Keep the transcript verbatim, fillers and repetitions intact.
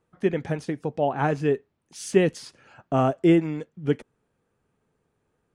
in Penn State football as it sits uh, in the